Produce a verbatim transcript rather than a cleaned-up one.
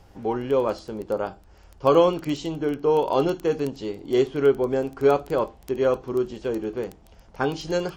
몰려왔음이더라. 더러운 귀신들도 어느 때든지 예수를 보면 그 앞에 엎드려 부르짖어 이르되 당신은